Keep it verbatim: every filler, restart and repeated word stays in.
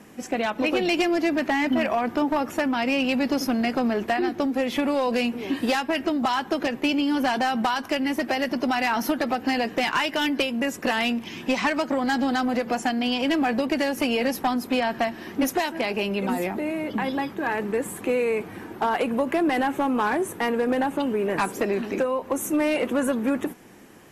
करें आप। लेकिन लेकिन मुझे बताएं, फिर औरतों को अक्सर मारिया ये भी तो सुनने को मिलता है ना, तुम फिर शुरू हो गई, या फिर तुम बात तो करती नहीं हो ज्यादा, बात करने से पहले तो तुम्हारे आंसू टपकने लगते हैं, I can't take this crying, ये हर वक्त रोना धोना मुझे पसंद नहीं है। इन्हें मर्दों की तरफ से ये रिस्पॉन्स भी आता है, इस पे आप क्या कहेंगी Maria? I like to add this के एक बुक है men are from Mars and women are from Venus, absolutely, तो उसमें इट वाज अ ब्यूटीफुल